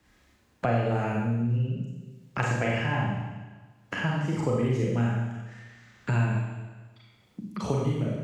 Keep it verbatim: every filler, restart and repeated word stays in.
ไปร้านอาจจะไปห้างห้างที่คนไม่ได้เยอะมากอ่าคนที่แบบ